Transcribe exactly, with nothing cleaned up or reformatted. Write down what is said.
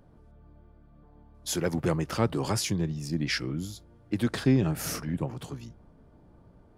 Cela vous permettra de rationaliser les choses et de créer un flux dans votre vie.